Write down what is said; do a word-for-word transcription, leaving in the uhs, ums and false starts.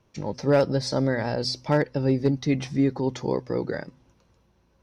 throughout the summer as part of a vintage vehicle tour program.